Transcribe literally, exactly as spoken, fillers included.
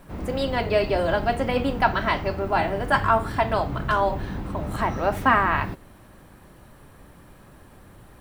จะมีเงินเยอะๆแล้วก็จะได้บินกลับมาหาเธอบ่อยๆเธอก็จะเอาขนมเอาของขวัญมาฝาก